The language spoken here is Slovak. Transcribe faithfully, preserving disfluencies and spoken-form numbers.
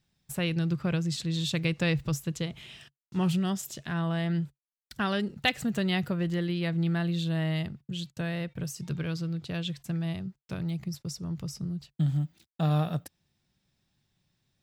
sa jednoducho rozišli, že však aj to je v podstate možnosť, ale, ale tak sme to nejako vedeli a vnímali, že, že to je proste dobré rozhodnutie a že chceme to nejakým spôsobom posunúť. Uh-huh. A, a t-